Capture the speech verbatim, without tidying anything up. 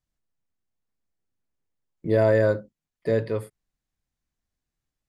Ja, ja, der hat auf,